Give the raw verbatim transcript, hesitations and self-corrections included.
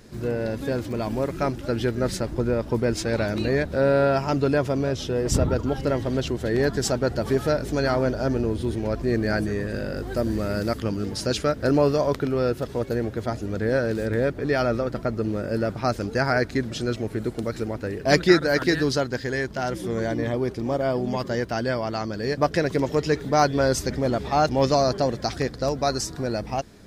الثالث من العمر قامت بتفجير نفسها قبال سيارة أمنية. أه الحمد لله ما فماش إصابات مختلفة، ما فماش وفيات، إصابات طفيفة. ثمانية عوان آمن وزوز مواطنين يعني أه تم نقلهم للمستشفى. الموضوع كل الفرقة الوطنية مكافحة الإرهاب اللي على ضوء تقدم الأبحاث نتاعها أكيد باش نجموا نفيدوكم بأكثر المعطيات. أكيد أكيد وزارة الداخلية تعرف يعني هوية المرأة ومعطيات عليها وعلى العملية. بقينا كما قلت لك بعد ما استكمال الأبحاث، موضوع طور التحقيق تو بعد استكمال الأبحاث.